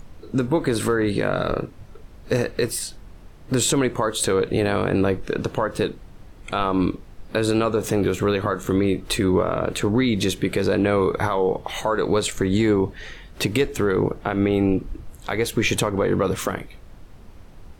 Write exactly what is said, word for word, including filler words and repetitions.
the book is very uh, it, it's there's so many parts to it, you know, and like the, the part that um, is another thing that was really hard for me to uh, to read, just because I know how hard it was for you to get through. I mean, I guess we should talk about your brother Frank.